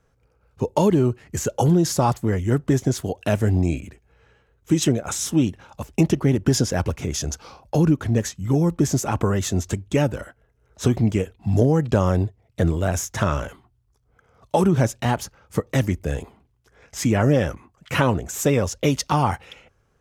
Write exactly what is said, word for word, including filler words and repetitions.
Well, Odoo is the only software your business will ever need. Featuring a suite of integrated business applications, Odoo connects your business operations together so you can get more done in less time. Odoo has apps for everything: C R M, accounting, sales, H R,